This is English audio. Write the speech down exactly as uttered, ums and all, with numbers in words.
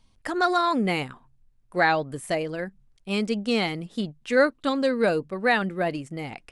"Come along now," growled the sailor, and again he jerked on the rope around Ruddy's neck.